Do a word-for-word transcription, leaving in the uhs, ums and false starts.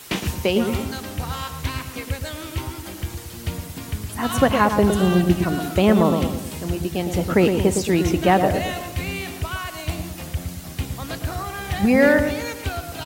faith. That's what happens when we become family and we begin to create history together. We're